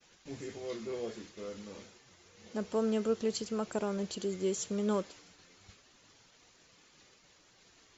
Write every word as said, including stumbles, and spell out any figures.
напомни выключить макароны через десять минут